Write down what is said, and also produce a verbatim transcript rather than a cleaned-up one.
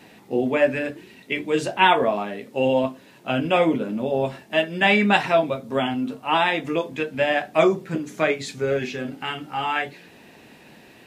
or whether it was Arai or uh, Nolan, or uh, name a helmet brand. I've looked at their open face version and I